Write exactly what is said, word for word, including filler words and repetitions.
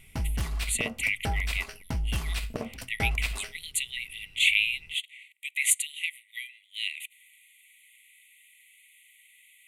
He said Doctor Ocken, here, their income's relatively unchanged, but they still have room left.